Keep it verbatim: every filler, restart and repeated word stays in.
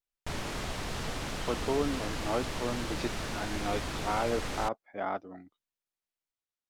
Protonen und Neutronen besitzen eine neutrale Farbherdung.